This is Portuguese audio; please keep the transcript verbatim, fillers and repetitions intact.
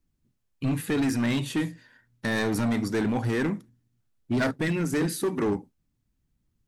Infelizmente, é, os amigos dele morreram e apenas ele sobrou.